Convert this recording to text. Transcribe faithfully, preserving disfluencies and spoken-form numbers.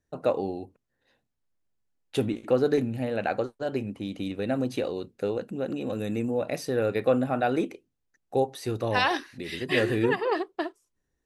Cậu chuẩn bị có gia đình hay là đã có gia đình thì thì với năm mươi triệu tớ vẫn vẫn nghĩ mọi người nên mua ét rờ, cái con Honda Lead ấy. Cốp siêu to, Hả? để được rất nhiều thứ.